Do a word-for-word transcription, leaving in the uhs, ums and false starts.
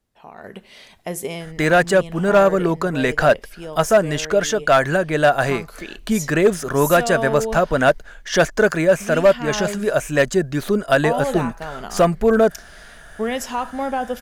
टेराच्या पुनरावलोकन लेखात असा निष्कर्ष काढला गेला आहे की ग्रेव्हज रोगाच्या व्यवस्थापनात शस्त्रक्रिया सर्वात यशस्वी असल्याचे दिसून आले असून संपूर्ण